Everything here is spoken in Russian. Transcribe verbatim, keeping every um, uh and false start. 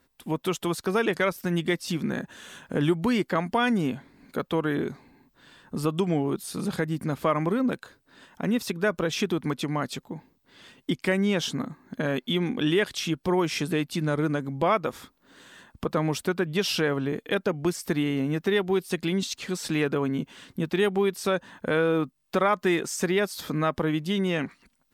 вот то, что вы сказали, как раз это негативное. Любые компании, которые задумываются заходить на фарм-рынок, они всегда просчитывают математику. И, конечно, им легче и проще зайти на рынок БАДов, потому что это дешевле, это быстрее, не требуется клинических исследований, не требуется э, траты средств на проведение